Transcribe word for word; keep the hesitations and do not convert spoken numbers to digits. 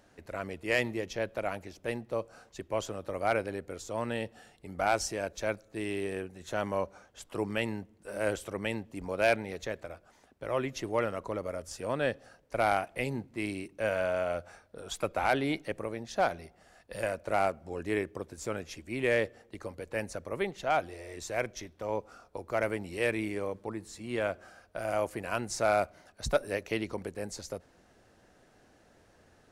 E tramite Endi, eccetera, anche spento, si possono trovare delle persone in base a certi, diciamo, strumenti, eh, strumenti moderni, eccetera. Però lì ci vuole una collaborazione tra enti eh, statali e provinciali, eh, tra, vuol dire, protezione civile di competenza provinciale, esercito o carabinieri o polizia eh, o finanza eh, che è di competenza statale.